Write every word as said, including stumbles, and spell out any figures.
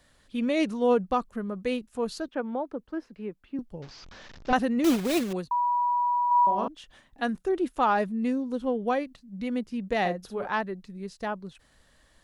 He made Lord Buckram a bait for such a multiplicity of pupils that a new wing was launched, and thirty-five new little white dimity beds were added to the establishment.